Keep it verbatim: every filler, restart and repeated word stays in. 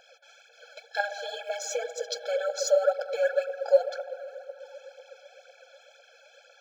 Афии на сердце, четыре сорок первый год.